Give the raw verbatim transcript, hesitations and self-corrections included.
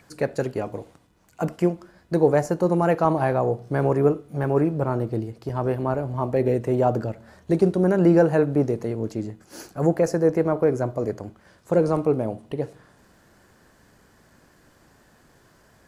Capture किया करो। अब क्यों? देखो वैसे तो तुम्हारे काम आएगा वो मेमोरेबल मेमोरी बनाने के लिए कि हाँ भाई हमारे वहाँ पे गए थे यादगार, लेकिन तुम्हें ना लीगल हेल्प भी देते हैं वो चीज़ें। अब वो कैसे देती है मैं आपको एग्जांपल देता हूँ। फॉर एग्जांपल मैं हूँ, ठीक है,